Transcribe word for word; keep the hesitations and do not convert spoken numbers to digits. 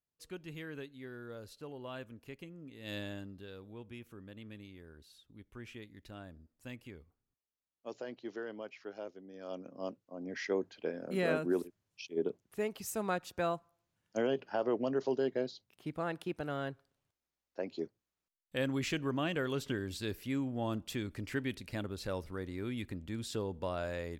It's good to hear that you're uh, still alive and kicking, and uh, will be for many, many years. We appreciate your time. Thank you. Well, thank you very much for having me on, on, on your show today. I, yeah. I really appreciate it. Thank you so much, Bill. All right. Have a wonderful day, guys. Keep on keeping on. Thank you. And we should remind our listeners, if you want to contribute to Cannabis Health Radio, you can do so by